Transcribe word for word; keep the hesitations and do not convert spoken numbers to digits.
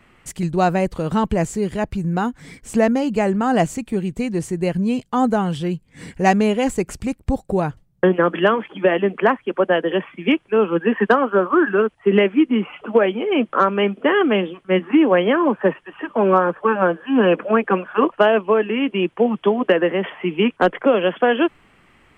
qu'ils doivent être remplacés rapidement, cela met également la sécurité de ces derniers en danger. La mairesse explique pourquoi. Une ambulance qui va aller à une place qui n'a pas d'adresse civique, là, je veux dire, c'est dangereux, là. C'est la vie des citoyens. En même temps, mais je me dis, voyons, ça se peut qu'on en soit rendu à un point comme ça, faire voler des poteaux d'adresse civique. En tout cas, j'espère juste